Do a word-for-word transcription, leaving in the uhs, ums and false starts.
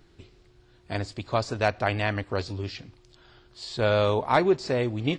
And it's because of that dynamic resolution. So I would say we need